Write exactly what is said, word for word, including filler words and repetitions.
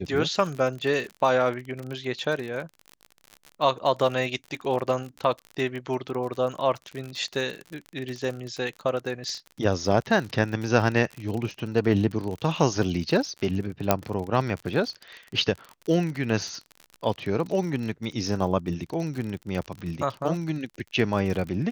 diyorsam bence bayağı bir günümüz geçer ya. Adana'ya gittik, oradan tak diye bir Burdur, oradan Artvin, işte Rize, Mize, Karadeniz. Ya zaten kendimize hani yol üstünde belli bir rota hazırlayacağız. Belli bir plan program yapacağız. İşte on güne atıyorum. on günlük mü izin alabildik? on günlük mü yapabildik? Aha. on günlük bütçemi ayırabildik?